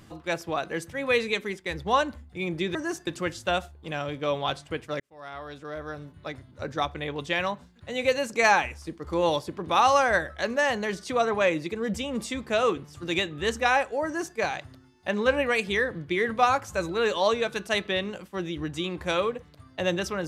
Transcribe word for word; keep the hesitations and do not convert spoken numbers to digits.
guess what? There's three ways to get free skins. One, you can do this, the Twitch stuff. You know, you go and watch Twitch for like four hours or whatever, and like a drop enabled channel, and you get this guy. Super cool, super baller. And then there's two other ways. You can redeem two codes for to get this guy or this guy. And literally right here, Beard Box, that's literally all you have to type in for the redeem code. And then this one is